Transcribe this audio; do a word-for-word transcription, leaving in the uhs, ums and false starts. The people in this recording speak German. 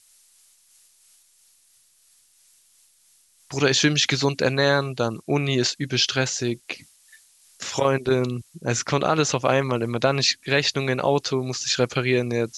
Bruder, ich will mich gesund ernähren, dann Uni ist übel stressig, Freundin, es kommt alles auf einmal immer. Dann ich Rechnungen, Auto musste ich reparieren jetzt.